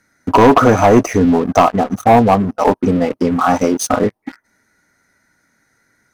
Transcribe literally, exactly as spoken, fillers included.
如果佢喺屯門達仁坊搵唔到便利店買汽水